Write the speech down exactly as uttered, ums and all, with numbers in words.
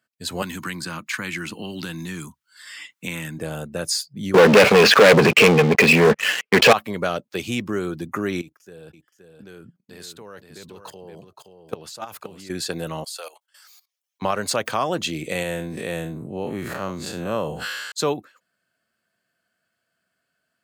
is one who brings out treasures old and new. And uh, that's you are definitely a scribe of the kingdom, because you're you're talking about the Hebrew, the Greek, the the, the, the historic, the biblical, biblical, philosophical views, and then also modern psychology and and what we come to know. So